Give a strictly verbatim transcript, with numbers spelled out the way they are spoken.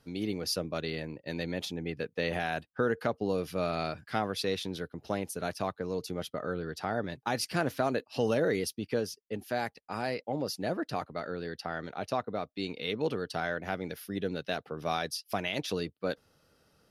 meeting with somebody and, and they mentioned to me that they had heard a couple of uh, conversations or complaints that I talked a little too much about early retirement. I just kind of found it hilarious because, in fact, I almost never talk about early retirement. I talk about being able to retire and having the freedom that that provides financially, but